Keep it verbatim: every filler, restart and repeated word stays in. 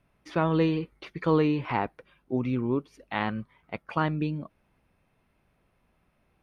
This family typically have woody roots and a climbing